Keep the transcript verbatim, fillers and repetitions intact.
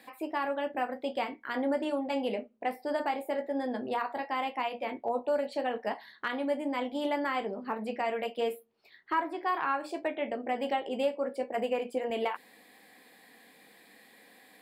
Taxi കാറുകൾ പ്രവർത്തിക്കാൻ അനുമതിയുണ്ടെങ്കിലും പ്രസ്തുത പരിസരത്ത് നിന്നും യാത്രക്കാരെ കയറ്റാൻ ഓട്ടോറിക്ഷകൾക്ക് അനുമതി നൽകിയില്ലെന്നായിരുന്നു ഹർജിക്കാരുടെ കേസ്. ഹർജിക്കാർ ആവശ്യപ്പെട്ടിട്ടും പ്രതികൾ ഇതേക്കുറിച്ച് പ്രതികരിച്ചിരുന്നില്ല.